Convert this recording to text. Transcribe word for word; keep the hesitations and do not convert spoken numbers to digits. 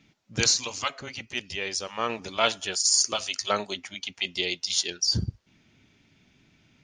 The Slovak Wikipedia is among the largest Slavic language Wikipedia editions.